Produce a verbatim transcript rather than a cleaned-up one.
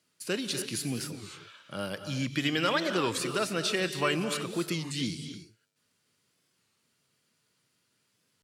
исторический смысл. И переименование годов всегда означает войну с какой-то идеей.